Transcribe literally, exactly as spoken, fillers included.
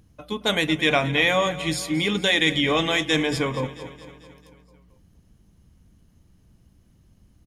Tuta Mediteraneo ĝis mildaj regionoj de Mezeŭropo.